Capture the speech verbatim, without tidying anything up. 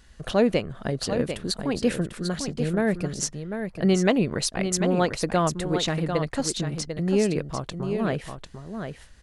Clothing, I observed, was quite different from that of the Americans, and in many respects more like the garb to which I had been accustomed in the earlier part of my life.